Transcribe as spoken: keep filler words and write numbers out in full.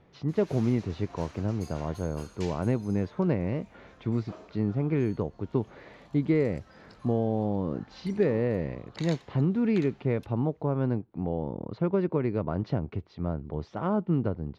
진짜 고민이 되실 것 같긴 합니다. 맞아요. 또 아내분의 손에 주부습진 생길 일도 없고, 또 이게 뭐 집에 그냥 단둘이 이렇게 밥 먹고 하면은 뭐 설거지거리가 많지 않겠지만 뭐 쌓아둔다든지